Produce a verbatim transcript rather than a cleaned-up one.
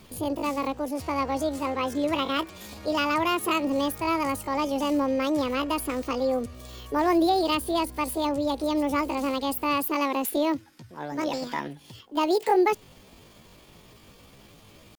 Centre de Recursos Pedagògics del Baix Llobregat, i la Laura Sanz, mestra de l'Escola Josep Montmany i Amat de Sant Feliu. Molt bon dia i gràcies per ser avui aquí amb nosaltres en aquesta celebració. Molt bon, bon dia a tothom. David, com va...